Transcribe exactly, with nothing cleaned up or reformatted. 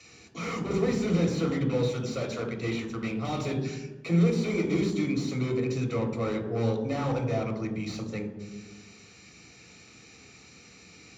With recent events serving to bolster the site's reputation for being haunted, convincing new students to move into the dormitory will now undoubtedly be something